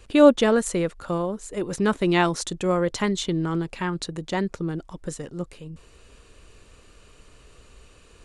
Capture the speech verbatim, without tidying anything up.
Pure jealousy, of course. It was nothing else to draw attention on account of the gentleman opposite looking.